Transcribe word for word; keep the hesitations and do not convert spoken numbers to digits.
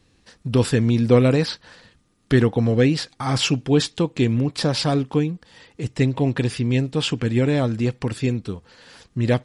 doce mil dólares, pero como veis ha supuesto que muchas altcoins estén con crecimientos superiores al diez por ciento. Mirad,